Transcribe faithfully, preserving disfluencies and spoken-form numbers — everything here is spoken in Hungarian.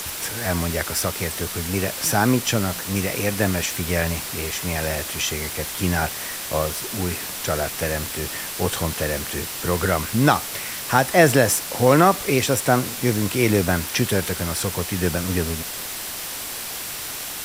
elmondják a szakértők, hogy mire számítsanak, mire érdemes figyelni, és milyen lehetőségeket kínál az új családteremtő, otthonteremtő program. Na, hát ez lesz holnap, és aztán jövünk élőben csütörtökön a szokott időben ugyanúgy